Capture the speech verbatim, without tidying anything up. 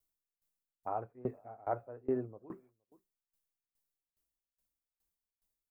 عارف ايه عارفه ايه المغول؟